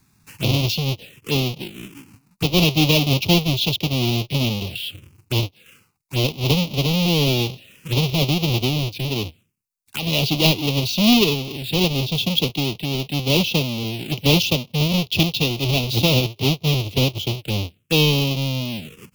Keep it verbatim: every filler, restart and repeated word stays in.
Øh, så øh, begynder det valg udtrykket, så skal det blive indendørs. Men hvordan, hvordan, øh, hvordan har vi det med det, tænker du? Jamen, altså, jeg, jeg vil sige, øh, selvom jeg så synes, at det, det, det er voldsomt, et voldsomt muligt tiltag, det her, så er det ikke mere end fyrre procent. Øh,